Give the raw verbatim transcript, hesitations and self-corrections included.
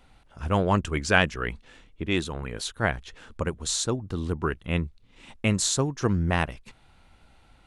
I don't want to exaggerate. It is only a scratch, but it was so deliberate and, and so dramatic.